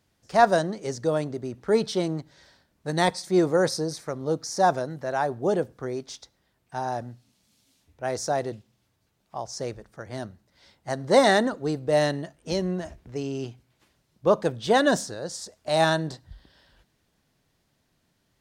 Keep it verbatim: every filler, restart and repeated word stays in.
Kevin is going to be preaching the next few verses from Luke seven that I would have preached, um, but I decided I'll save it for him. And then we've been in the book of Genesis, and